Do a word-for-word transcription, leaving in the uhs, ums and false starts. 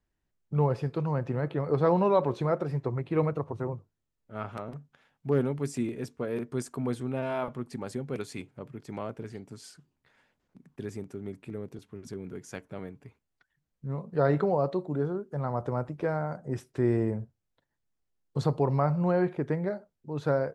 novecientos noventa y nueve kilómetros, o sea, uno lo aproxima a trescientos mil kilómetros por segundo. Ajá. Bueno, pues sí, es, pues, pues como es una aproximación, pero sí, aproximaba a trescientos mil kilómetros por segundo, exactamente. ¿No? Y ahí como dato curioso, en la matemática, este, o sea, por más nueve que tenga, o sea,